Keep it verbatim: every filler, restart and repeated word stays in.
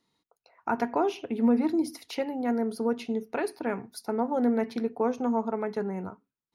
А також ймовірність вчинення ним злочинів пристроєм, встановленим на тілі кожного громадянина.